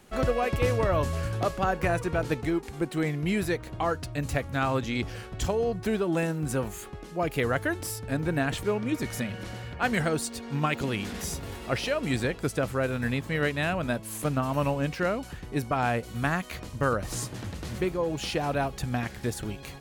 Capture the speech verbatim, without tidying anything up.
Welcome to Y K World, a podcast about the goop between music, art, and technology, told through the lens of Y K Records and the Nashville music scene. I'm your host, Michael Eads. Our show music, the stuff right underneath me right now, and that phenomenal intro, is by Mac Burris. Big old shout out to Mac this week.